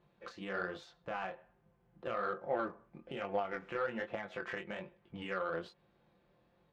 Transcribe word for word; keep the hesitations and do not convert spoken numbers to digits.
years that, or, or, you know, longer during your cancer treatment years,